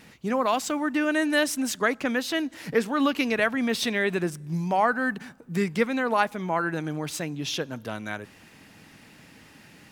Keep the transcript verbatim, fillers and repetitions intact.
You know what also we're doing in this, in this Great Commission, is we're looking at every missionary that has martyred, given their life and martyred them, and we're saying you shouldn't have done that.